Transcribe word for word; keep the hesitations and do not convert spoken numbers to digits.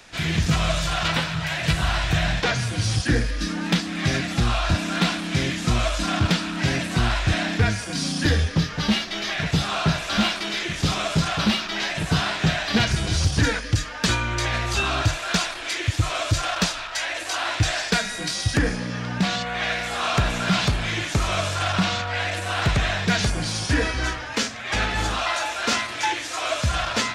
That's the shit. That's the shit. That's the shit. That's the shit. That's the shit.